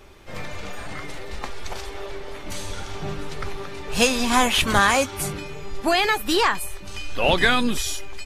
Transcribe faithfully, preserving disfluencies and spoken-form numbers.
Hej, herr Schmidt. Buenos dias. Dagens